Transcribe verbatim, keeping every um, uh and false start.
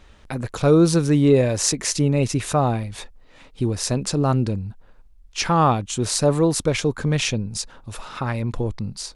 At the close of the year sixteen eighty-five, he was sent to London, charged with several special commissions of high importance.